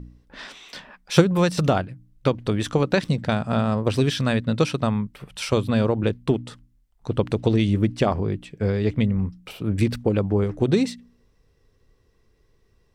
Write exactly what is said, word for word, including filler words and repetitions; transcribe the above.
Що відбувається далі? Тобто військова техніка, важливіше навіть не те, що там, що з нею роблять тут, тобто коли її витягують, як мінімум, від поля бою кудись,